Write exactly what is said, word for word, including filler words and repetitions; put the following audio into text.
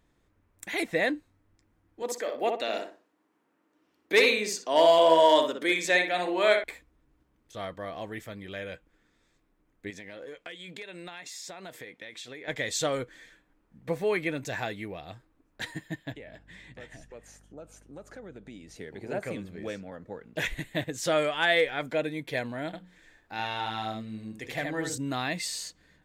Hey, Than. What's got... What the... Bees? Oh, the bees ain't gonna work. Sorry, bro. I'll refund you later. Bees ain't gonna... You get a nice sun effect, actually. Okay, so... Before we get into how you are... yeah, let's, let's let's let's cover the bees here, because we'll that seems way more important. So I I've got a new camera. Um, the, the camera's nice.